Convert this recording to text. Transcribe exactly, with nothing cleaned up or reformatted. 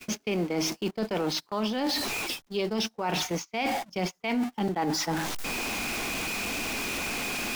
les tendes i totes les coses i a dos quarts de set ja estem en dansa.